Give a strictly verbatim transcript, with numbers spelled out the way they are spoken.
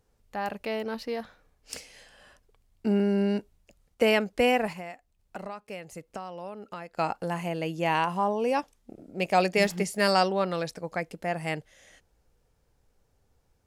tärkein asia? Mm, teidän perhe rakensi talon aika lähelle jäähallia, mikä oli tietysti sinällään luonnollista, kun kaikki perheen